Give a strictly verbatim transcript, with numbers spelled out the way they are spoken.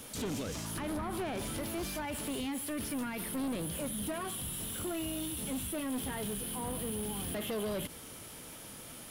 Simply. I love it. This is like the answer to my cleaning. It dusts, cleans, and sanitizes all in one. I feel really